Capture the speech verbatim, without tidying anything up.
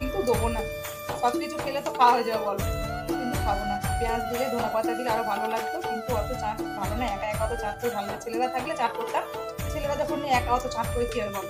কিন্তু দেবো না, সব কিছু খেলে তো খাওয়া হয়ে যাবে বলো, কিন্তু খাবো না। পেঁয়াজ দিলে ধনে পাতা দিলে আরো ভালো লাগতো, কিন্তু অত চাট ভালো না, একা একা অত চাট করে ভালো লাগে। ছেলেরা থাকলে চাট করতাম, ছেলেরা যখন একা অত চাট করে কি হবে বলো।